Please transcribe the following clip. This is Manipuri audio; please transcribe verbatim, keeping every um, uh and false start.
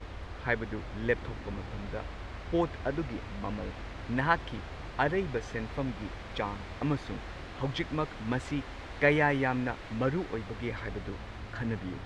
ꯍꯥꯏꯕꯗꯨ ꯂꯦꯞꯊꯣꯛꯄ ꯃꯇꯝꯗ ꯄꯣꯠ ꯑꯗꯨꯒꯤ ꯃꯃꯜ, ꯅꯍꯥꯛꯀꯤ ꯑꯔꯩꯕ ꯁꯦꯟꯐꯝꯒꯤ ꯆꯥꯡ ꯑꯃꯁꯨꯡ ꯍꯧꯖꯤꯛꯃꯛ ꯃꯁꯤ ꯀꯌꯥ ꯌꯥꯝꯅ ꯃꯔꯨ ꯑꯣꯏꯕꯒꯦ ꯍꯥꯏꯕꯗꯨ ꯈꯟꯅꯕꯤꯌꯨ꯫